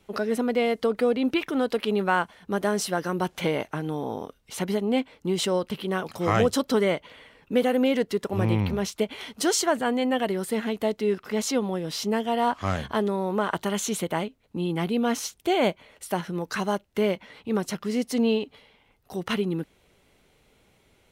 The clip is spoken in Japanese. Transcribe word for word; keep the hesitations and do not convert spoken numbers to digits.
おかげさまで東京オリンピックの時には、まあ、男子は頑張ってあの久々にね入賞的なこう、はい、もうちょっとでメダル見えるっていうところまで行きまして、うん、女子は残念ながら予選敗退という悔しい思いをしながら、はい、あのまあ、新しい世代になりましてスタッフも変わって今着実にこうパリに向け